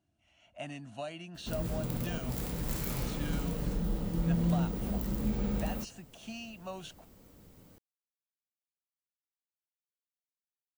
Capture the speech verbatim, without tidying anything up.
and inviting someone new to the platform. That's the key most